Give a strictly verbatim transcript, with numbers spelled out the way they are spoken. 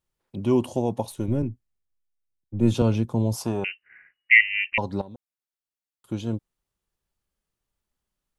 deux ou trois fois par semaine. Déjà, j'ai commencé par de la marche, parce que j'aime